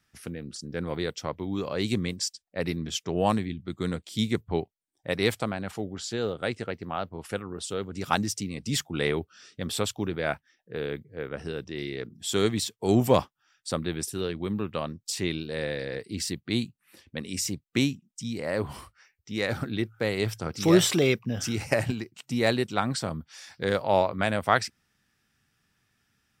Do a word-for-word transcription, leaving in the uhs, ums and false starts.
fornemmelsen, den var ved at toppe ud, og ikke mindst, at investorerne ville begynde at kigge på, at efter man er fokuseret rigtig, rigtig meget på Federal Reserve og de rentestigninger, de skulle lave, jamen så skulle det være, øh, hvad hedder det, service over, som det vist hedder i Wimbledon, til øh, E C B. Men E C B, de er jo, de er jo lidt bagefter. De Fodslæbende. Er, de, er, de er lidt langsomme, øh, og man er jo faktisk